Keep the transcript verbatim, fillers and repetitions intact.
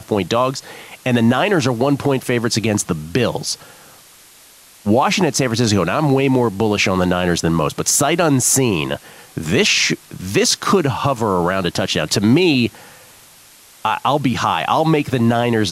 point dogs, and the Niners are one-point favorites against the Bills. Washington at San Francisco, and I'm way more bullish on the Niners than most, but sight unseen, this sh- this could hover around a touchdown. To me, I- I'll be high. I'll make the Niners